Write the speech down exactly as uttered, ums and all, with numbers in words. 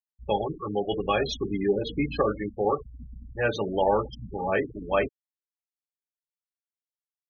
phone or mobile device with a U S B charging port. It has a large, bright, white